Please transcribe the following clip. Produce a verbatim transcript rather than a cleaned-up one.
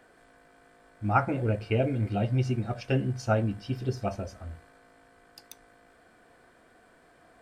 Marken oder Kerben in gleichmäßigen Abständen zeigen die Tiefe des Wassers an.